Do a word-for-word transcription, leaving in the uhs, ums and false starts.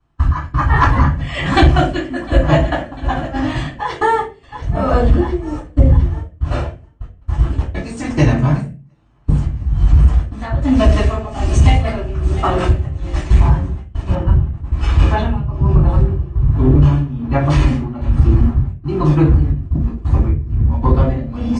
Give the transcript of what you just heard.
Nag-start ka na ba? Dapat ang bagdag pa mag-start pero hindi pa ulit. Para mapag-umagaan. Oo, dapat hindi mo na kasi. Hindi mag-vlog. Sabi, mapag kami na.